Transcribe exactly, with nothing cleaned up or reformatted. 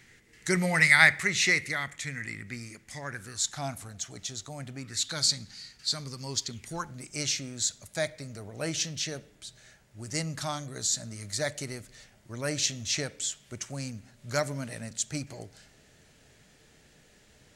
Good morning. I appreciate the opportunity to be a part of this conference, which is going to be discussing some of the most important issues affecting the relationships within Congress and the executive, relationships between government and its people,